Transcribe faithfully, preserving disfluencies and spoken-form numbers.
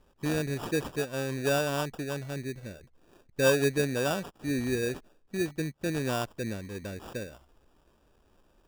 two hundred sister and on to one hundred head. So within the last few years, she has been thinning off the numbers I set up.